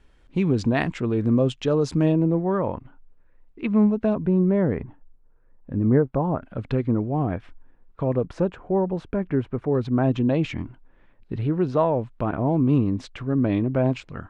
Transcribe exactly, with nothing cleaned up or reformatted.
He was naturally the most jealous man in the world, even without being married, and the mere thought of taking a wife called up such horrible specters before his imagination that he resolved by all means to remain a bachelor.